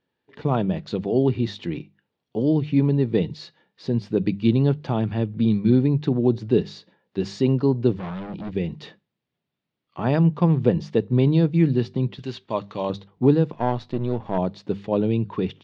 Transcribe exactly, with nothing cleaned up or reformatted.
climax of all history. All human events since the beginning of time have been moving towards this, the single divine event. I am convinced that many of you listening to this podcast will have asked in your hearts the following question.